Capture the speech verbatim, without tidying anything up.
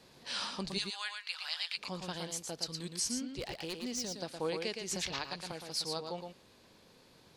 Und wir wollen die heurige Konferenz dazu nützen, die Ergebnisse und Erfolge dieser Schlaganfallversorgung